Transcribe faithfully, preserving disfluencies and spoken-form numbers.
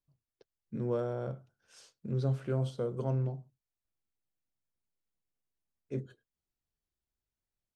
nous, euh, nous influence euh, grandement. Et